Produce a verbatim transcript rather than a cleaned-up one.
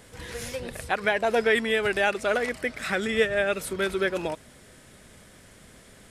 यार बैठा तो कोई नहीं है, बट यार सड़क इतनी खाली है यार, सुबह सुबह का मौसम।